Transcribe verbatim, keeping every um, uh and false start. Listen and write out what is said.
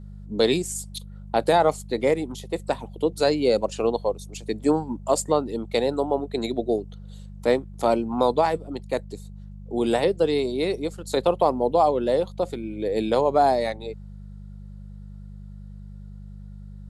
باريس هتعرف تجاري، مش هتفتح الخطوط زي برشلونة خالص، مش هتديهم اصلا امكانيه ان هم ممكن يجيبوا جول، فاهم؟ فالموضوع هيبقى متكتف، واللي هيقدر ي- يفرض سيطرته على الموضوع او اللي هيخطف ال- اللي هو بقى يعني